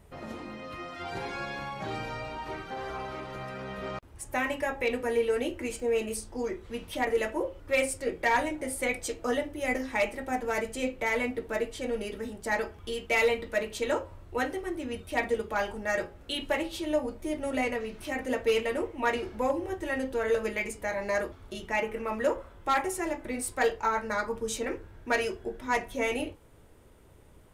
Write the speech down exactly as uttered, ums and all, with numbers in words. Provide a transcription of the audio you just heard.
స్థానిక పెనుపల్లిలోని కృష్ణవేణి స్కూల్ విద్యార్థులకు quest talent search olympiad Hyderabad వారిచే టాలెంట్ పరీక్షను నిర్వహించారు. ఈ టాలెంట్ పరీక్షలో వంద మంది విద్యార్థులు పాల్గొన్నారు. ఈ పరీక్షల్లో ఉత్తీర్ణులైన విద్యార్థుల పేర్లను మరియు బహుమతులను త్వరలో వెల్లడిస్తారన్నారు. ఈ కార్యక్రమంలో పాఠశాల ప్రిన్సిపల్ ఆర్ నాగభూషణం మరియు ఉపాధ్యాయుని